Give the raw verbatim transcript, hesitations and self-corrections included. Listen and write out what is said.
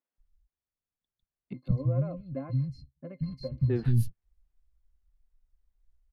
To total that up, that's an expensive.